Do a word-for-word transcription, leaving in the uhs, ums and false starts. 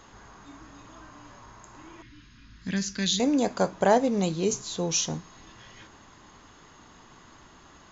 расскажи мне как правильно есть суши